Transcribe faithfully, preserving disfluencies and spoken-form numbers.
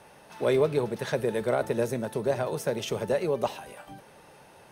ويوجه باتخاذ الإجراءات اللازمة تجاه أسر الشهداء والضحايا.